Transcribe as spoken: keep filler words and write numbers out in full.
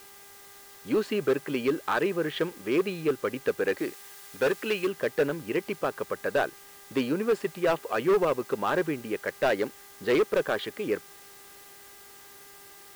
UC பெர்க்லியில் அரை வருஷம் வேதியியல் படித்த பிறகு பெர்க்லியில் கட்டணம் இரட்டிப்பாக்கப்பட்டதால் தி யூனிவர்சிட்டி ஆஃப் அயோவாவுக்கு மாற வேண்டிய கட்டாயம் ஜெயப்பிரகாஷுக்கு ஏற்பட்டது.